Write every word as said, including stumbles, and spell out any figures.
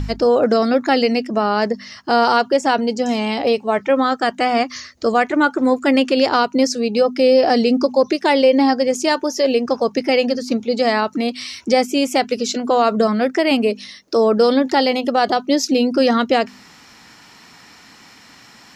तो डाउनलोड कर लेने के बाद आपके सामने जो है एक वाटर मार्क आता है। तो वाटर मार्क रिमूव करने के लिए आपने उस वीडियो के लिंक को कॉपी कर लेना है। अगर जैसे आप उस लिंक को कॉपी करेंगे तो सिंपली जो है आपने जैसे इस एप्लीकेशन को आप डाउनलोड करेंगे तो डाउनलोड कर लेने के बाद आपने उस लिंक को यहाँ पे